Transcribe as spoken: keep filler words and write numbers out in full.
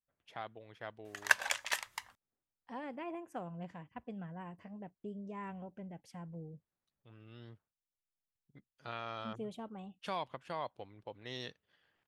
ชาบงชาบูเออได้ทั้งสองเลยค่ะถ้าเป็นหม่าล่าทั้งแบบปิ้งย่างแล้วเป็นแบบชาบูอืมอ่คุณฟิลาชอบไหมชอบครับชอบผมผมนี่